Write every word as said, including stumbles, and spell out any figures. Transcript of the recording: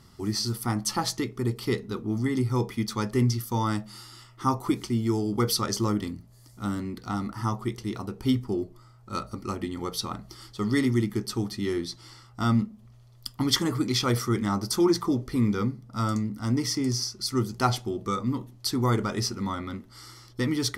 Well, this is a fantastic bit of kit that will really help you to identify how quickly your website is loading and um, how quickly other people uh, are loading your website. So a really, really good tool to use. Um, I'm just going to quickly show you through it now. The tool is called Pingdom, um, and this is sort of the dashboard, but I'm not too worried about this at the moment. Let me just